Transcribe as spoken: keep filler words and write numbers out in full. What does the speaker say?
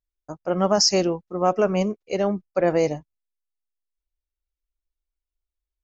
Però no va ser-ho, probablement era un prevere.